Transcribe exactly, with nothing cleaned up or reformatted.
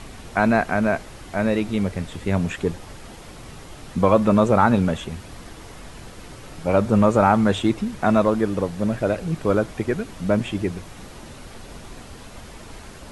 انا انا انا رجلي ما كانش فيها مشكله، بغض النظر عن المشي. بغض النظر عن مشيتي، انا راجل ربنا خلقني اتولدت كده بمشي كده.